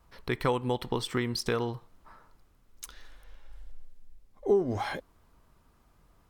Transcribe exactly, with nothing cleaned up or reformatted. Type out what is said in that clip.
decode multiple streams still? Oh,